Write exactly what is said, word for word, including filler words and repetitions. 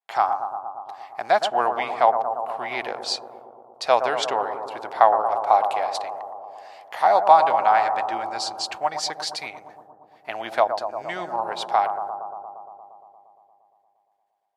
com. And that's where we help creatives tell their story through the power of podcasting. Kyle Bondo and I have been doing this since twenty sixteen, and we've helped numerous pod